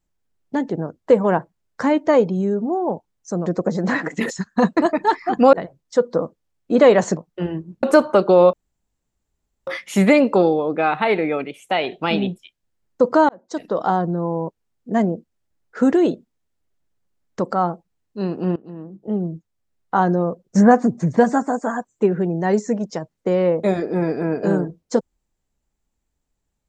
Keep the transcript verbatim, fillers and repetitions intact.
なんていうのって、ほら、変えたい理由も、その、とかじゃなくてさ、もう、ちょっと、イライラする。うん。ちょっとこう、自然光が入るようにしたい、毎日。うん、とか、ちょっと、あの、何古いとか、うんうんうん。うん。あの、ズザズ、ズザザザザっていう風になりすぎちゃって、うんうんうんうん。うん、ちょっ